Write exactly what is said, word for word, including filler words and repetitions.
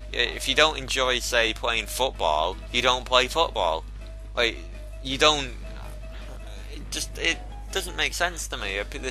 If you don't enjoy, say, playing football, you don't play football. Like, you don't... It just, it doesn't make sense to me.